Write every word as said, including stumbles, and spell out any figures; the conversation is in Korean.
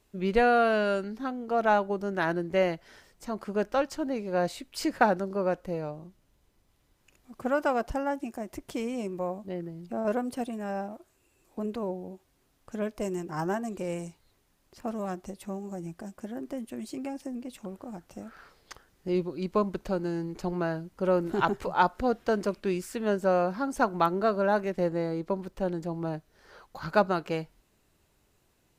미련한 거라고는 아는데 참 그거 떨쳐내기가 쉽지가 않은 것 같아요. 그러다가 탈라니까 특히 뭐 네네. 여름철이나 온도 그럴 때는 안 하는 게 서로한테 좋은 거니까 그런 데는 좀 신경 쓰는 게 좋을 것 같아요. 이번- 이번부터는 정말 그런 아프, 아팠던 적도 있으면서 항상 망각을 하게 되네요. 이번부터는 정말 과감하게